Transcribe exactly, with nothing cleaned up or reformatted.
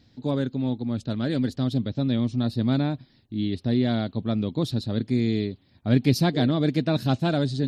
A ver cómo, cómo está el Madrid. Hombre, estamos empezando, llevamos una semana y está ahí acoplando cosas, a ver qué, a ver qué saca, ¿no? A ver qué tal Hazard, a ver si se